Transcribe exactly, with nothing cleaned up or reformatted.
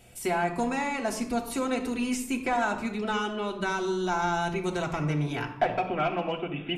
Com'è la situazione turistica a più di un anno dall'arrivo della pandemia? È stato un anno molto difficile